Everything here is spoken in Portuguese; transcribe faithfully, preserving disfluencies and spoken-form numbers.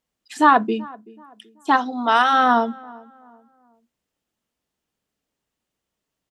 Sabe? Se arrumar.